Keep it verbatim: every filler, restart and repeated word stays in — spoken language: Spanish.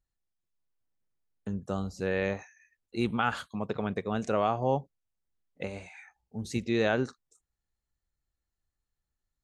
Entonces, y más, como te comenté con el trabajo, es un sitio ideal